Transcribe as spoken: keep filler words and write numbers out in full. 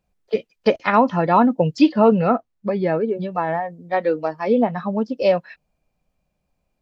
cái, cái áo thời đó nó còn chiết hơn nữa. Bây giờ ví dụ như bà ra, ra đường bà thấy là nó không có chiếc eo.